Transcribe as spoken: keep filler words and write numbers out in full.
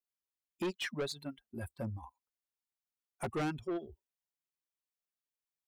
Each resident left their mark. A grand hall.